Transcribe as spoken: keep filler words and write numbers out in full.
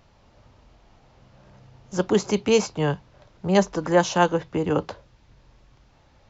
запусти песню место для шага вперед